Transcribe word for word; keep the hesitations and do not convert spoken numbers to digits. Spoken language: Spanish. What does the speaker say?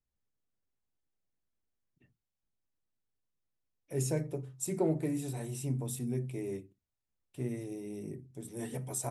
Exacto. Sí, como que dices, ahí es imposible que, que pues le haya pasado